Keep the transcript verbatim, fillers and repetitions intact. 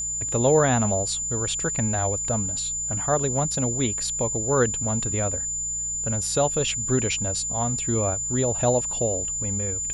Like the lower animals, we were stricken now with dumbness, and hardly once in a week spoke a word one to the other. But in selfish brutishness on through a real hell of cold we moved.